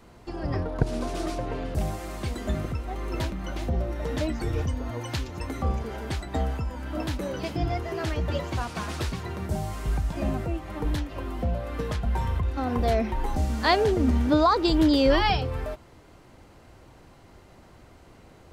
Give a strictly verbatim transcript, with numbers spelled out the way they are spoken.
Um, there. I'm vlogging you. Hey.